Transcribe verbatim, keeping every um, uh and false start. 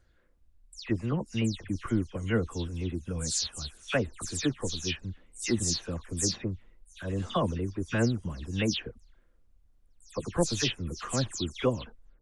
did not need to be proved by miracles and needed no exercise of faith, because this proposition is in itself convincing and in harmony with man's mind and nature. But the proposition that Christ was God